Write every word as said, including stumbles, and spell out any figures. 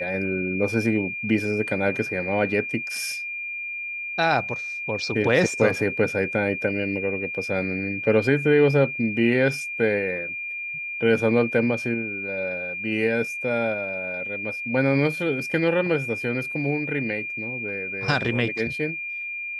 El- no sé si viste ese canal que se llamaba Jetix. Ah, por, por Sí, sí, pues supuesto. sí, pues ahí, ta- ahí también me acuerdo que pasaban. Pero sí te digo, o sea, vi este, regresando al tema, sí, la- vi esta remas- bueno, no es, es que no es remasterización, es como un remake, ¿no? De, de Ah, Rurouni remake. Kenshin.